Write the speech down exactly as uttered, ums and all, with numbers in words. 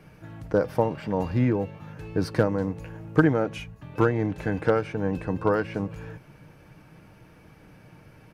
that functional heel is coming, pretty much bringing concussion and compression